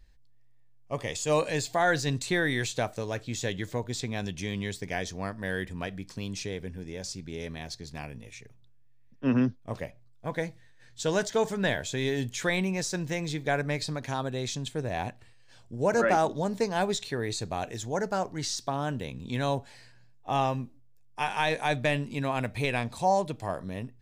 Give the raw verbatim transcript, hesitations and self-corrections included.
Okay, so as far as interior stuff, though, like you said, you're focusing on the juniors, the guys who aren't married, who might be clean-shaven, who the S C B A mask is not an issue. Mm-hmm. Okay, okay. So let's go from there. So you, training is some things, you've got to make some accommodations for that. What right. about, one thing I was curious about is what about responding? You know, um, I, I, I've been, you know, on a paid on-call department,